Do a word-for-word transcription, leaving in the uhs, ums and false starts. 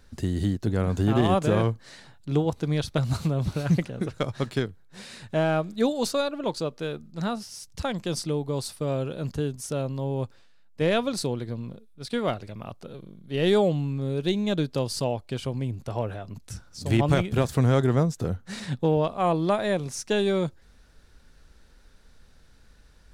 Garanti hit och garanti ja, dit. Det ja. låter mer spännande än vad det är kanske. Ja, kul. Eh, jo, och så är det väl också att eh, den här tanken slog oss för en tid sedan, och det är väl så, liksom, det ska vi vara ärliga med, att vi är ju omringade utav saker som inte har hänt. Som vi är pepprat från höger och vänster. Och alla älskar ju